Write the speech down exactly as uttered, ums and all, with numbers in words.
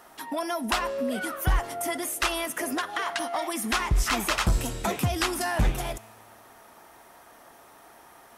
Wanna rock me, flock to the stands, cause my op always watch. I said, okay, okay, loser.